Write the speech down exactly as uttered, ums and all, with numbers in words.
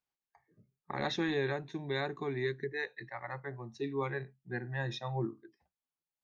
Arazoei erantzun beharko liekete eta Garapen Kontseiluaren bermea izango lukete.